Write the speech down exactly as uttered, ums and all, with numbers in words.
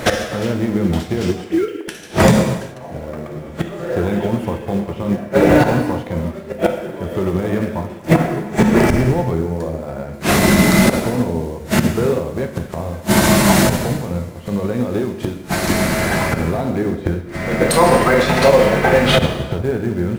Og jeg er lige ved at montere lidt. Til den grundforspump og sådan en grundforskanon kan følge med hjemmefra. Vi håber jo at få nogle bedre virkningsgrader på pumperne og så noget længere levetid. En lang levetid. Der kommer faktisk noget af den. Så det er det, vi ønsker.